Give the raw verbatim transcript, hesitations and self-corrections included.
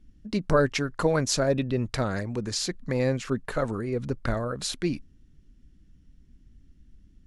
departure coincided in time with the sick man's recovery of the power of speech.